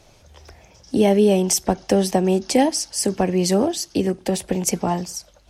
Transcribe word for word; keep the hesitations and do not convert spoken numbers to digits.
Hi havia inspectors de metges, supervisors i doctors principals.